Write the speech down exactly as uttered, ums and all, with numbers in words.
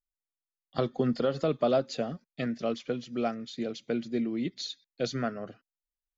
El contrast del pelatge, entre els pèls blancs i els pèls diluïts, és menor.